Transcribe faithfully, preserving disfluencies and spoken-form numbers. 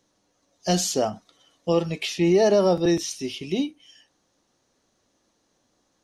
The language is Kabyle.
Ass-a, ur nekfi ara abrid s tikli.